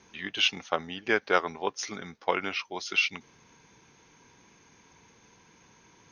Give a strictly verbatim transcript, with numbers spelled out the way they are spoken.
jüdischen Familie, deren Wurzeln im polnisch-russischen